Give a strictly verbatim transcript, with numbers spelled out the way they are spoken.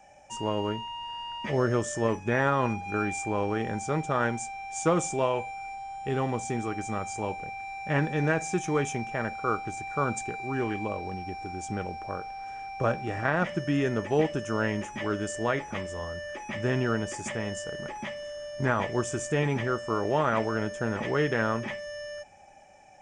slowly, or he'll slow down very slowly, and sometimes so slow it almost seems like it's not sloping. And, and that situation can occur because the currents get really low when you get to this middle part. But you have to be in the voltage range where this light comes on, then you're in a sustained segment. Now, we're sustaining here for a while. We're going to turn that way down.